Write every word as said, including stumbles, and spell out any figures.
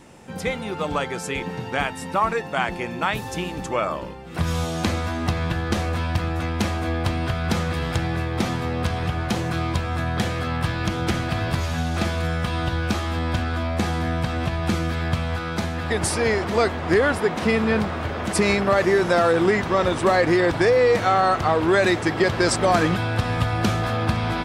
Continue the legacy that started back in nineteen twelve. You can see, look, there's the Kenyon team right here, and our elite runners right here. They are, are ready to get this going.